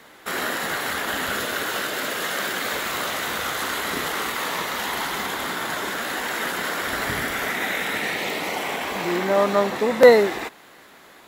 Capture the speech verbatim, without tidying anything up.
Linaw ng tubig.